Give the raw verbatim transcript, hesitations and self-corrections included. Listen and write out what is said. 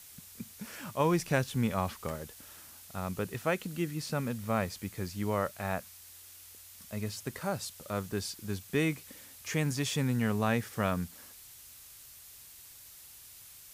always catch me off guard. Uh, but if I could give you some advice, because you are at, I guess, the cusp of this this big transition in your life from